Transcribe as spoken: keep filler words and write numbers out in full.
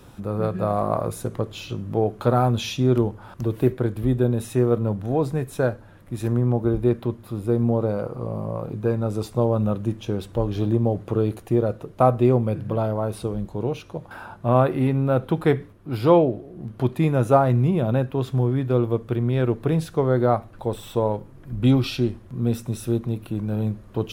da, da, da se pač bo Kranj širil do te predvidene severne obvoznice, ki se mimo grede tudi zdaj more uh, idejna zasnova narediti, če jo sploh želimo projektirati ta del med Blajevajsovo in Koroško. Uh, in tukaj žal poti nazaj ni, a ne, to smo videli v primeru Prinskovega, ko so bivši mestni svetniki, ne vem točno